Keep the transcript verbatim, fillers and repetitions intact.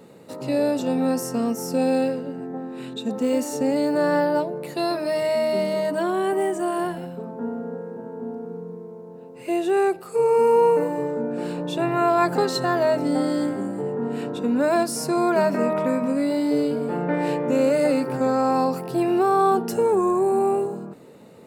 Que je me sens seule, je dessine à l'encre crevée dans un désert. Et je cours, je me raccroche à la vie, je me saoule avec le bruit des corps qui m'entourent.